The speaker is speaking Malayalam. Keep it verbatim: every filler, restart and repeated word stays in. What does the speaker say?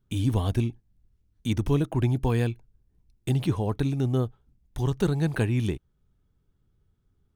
ഈ വാതിൽ ഇതുപോലെ കുടുങ്ങിപ്പോയാൽ എനിക്ക് ഹോട്ടലിൽ നിന്ന് പുറത്തിറങ്ങാൻ കഴിയില്ലേ?